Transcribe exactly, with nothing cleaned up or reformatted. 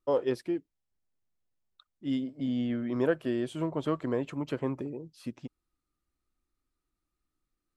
No, es que, y, y, y mira que eso es un consejo que me ha dicho mucha gente, ¿eh? Si